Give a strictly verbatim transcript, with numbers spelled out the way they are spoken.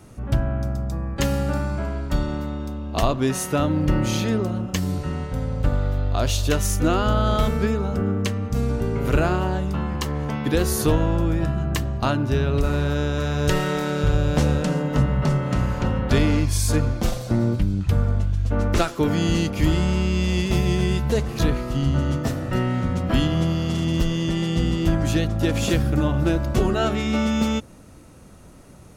Abys tam žila a šťastná byla v ráji, kde jsou jen andělé. Ty jsi takový kvítek křehký, vím, že tě všechno hned unaví.